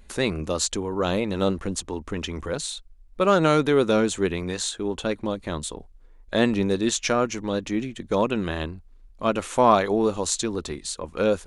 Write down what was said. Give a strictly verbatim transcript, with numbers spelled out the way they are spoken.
thing thus to arraign an unprincipled printing press, but I know there are those reading this who will take my counsel, and in the discharge of my duty to God and man, I defy all the hostilities of earth